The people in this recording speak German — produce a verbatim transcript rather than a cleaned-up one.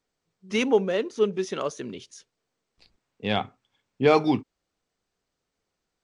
dem Moment so ein bisschen aus dem Nichts. Ja, ja gut.